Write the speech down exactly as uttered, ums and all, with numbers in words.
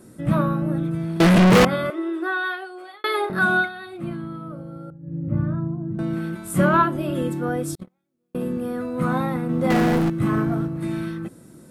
on. Then I went on you now. Saw these boys